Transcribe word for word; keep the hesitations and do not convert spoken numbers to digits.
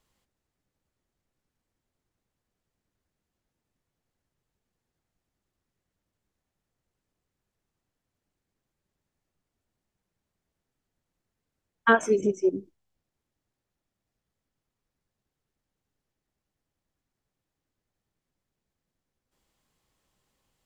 Ah, sí, sí, sí.